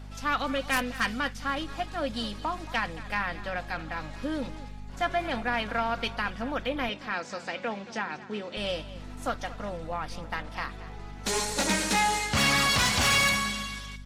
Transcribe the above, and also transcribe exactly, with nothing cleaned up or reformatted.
ชาวอเมริกันหันมาใช้เทคโนโลยีป้องกันการโจรกรรมรังผึ้งจะเป็นอย่างไรรอติดตามทั้งหมดได้ในข่าวสดสายตรงจาก วี โอ เอ สดจากกรุงวอชิงตันค่ะ